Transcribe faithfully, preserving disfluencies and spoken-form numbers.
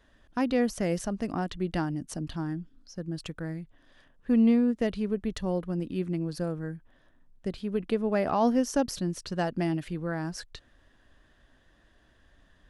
"I dare say something ought to be done at some time," said Mister Grey, who knew that he would be told when the evening was over that he would give away all his substance to that man if he were asked.